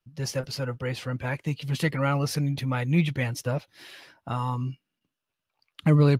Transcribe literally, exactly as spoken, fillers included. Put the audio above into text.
this episode of Brace for Impact. Thank you for sticking around listening to my New Japan stuff. Um, I really